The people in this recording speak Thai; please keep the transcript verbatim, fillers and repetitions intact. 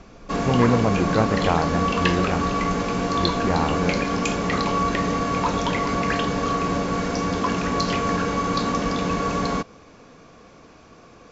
พรุ่งนี้มันวันหยุดราชการนะรู้ยังหยุดยาวเลย